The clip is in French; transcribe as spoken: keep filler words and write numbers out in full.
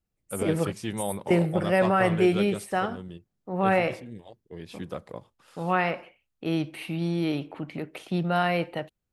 Eh ben, C'est vr- effectivement, on c'est on- on n'a pas vraiment un parlé de la délice, hein? gastronomie. Ouais, Effectivement, oui, je suis d'accord. ouais. Et puis, écoute, le climat est